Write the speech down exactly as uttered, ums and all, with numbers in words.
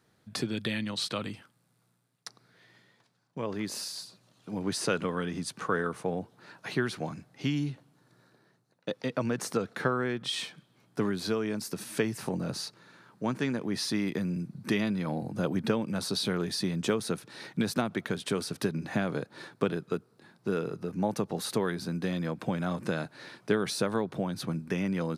to the Daniel study? Well, he's, well, we said already, he's prayerful. Here's one. He, amidst the courage, the resilience, the faithfulness, one thing that we see in Daniel that we don't necessarily see in Joseph, and it's not because Joseph didn't have it, but it, the, the, the multiple stories in Daniel point out that there are several points when Daniel is